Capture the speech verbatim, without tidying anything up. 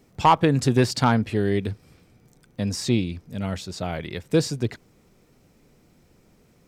pop into this time period and see in our society. If this is the